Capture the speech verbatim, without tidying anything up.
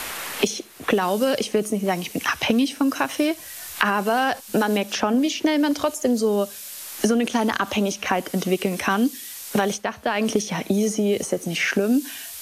Ich glaube, ich will jetzt nicht sagen, ich bin abhängig vom Kaffee, aber man merkt schon, wie schnell man trotzdem so, so eine kleine Abhängigkeit entwickeln kann. Weil ich dachte eigentlich, ja, easy, ist jetzt nicht schlimm.